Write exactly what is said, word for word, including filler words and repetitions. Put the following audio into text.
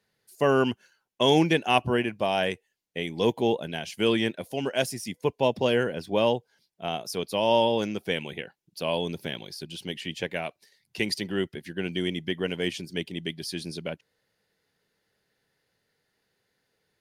firm owned and operated by a local, a Nashvilleian, a former S E C football player as well. Uh, so it's all in the family here. It's all in the family. So just make sure you check out Kingston Group. If you're going to do any big renovations, make any big decisions about